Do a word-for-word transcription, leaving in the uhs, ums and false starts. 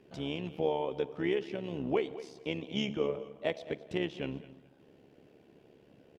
For the creation waits in eager expectation